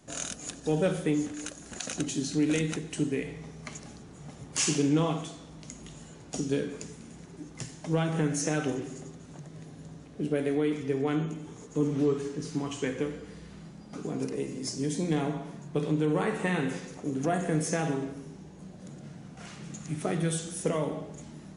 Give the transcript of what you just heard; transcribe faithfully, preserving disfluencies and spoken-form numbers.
other thing which is related to the to the knot, to the right hand saddle, which by the way the one on wood is much better, the one that Eddie is using now. But on the right hand, on the right hand saddle, if I just throw